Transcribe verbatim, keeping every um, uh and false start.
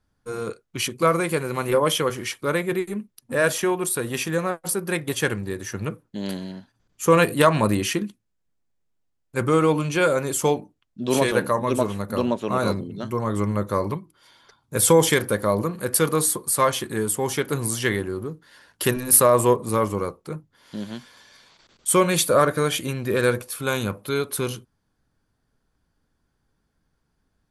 Ee, ışıklardayken dedim hani yavaş yavaş ışıklara gireyim. Eğer şey olursa, yeşil yanarsa direkt geçerim diye düşündüm. Hmm. Sonra yanmadı yeşil. E böyle olunca hani sol Durmak şeyde zorunda, kalmak durmak, zorunda kaldım. durmak zorunda kaldım bir de. Aynen, durmak zorunda kaldım. E, sol şeritte kaldım. E, tır da so- sağ, şe- e, sol şeritten hızlıca geliyordu. Kendini sağa zor, zar zor attı. Hı hı. Sonra işte arkadaş indi, el hareketi falan yaptı. Tır